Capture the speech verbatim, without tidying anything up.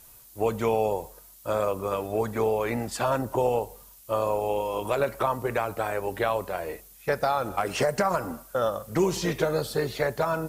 वो जो वो जो इंसान को गलत काम पे डालता है वो क्या होता है? शैतान। शैतान। हाँ। दूसरी तरफ से शैतान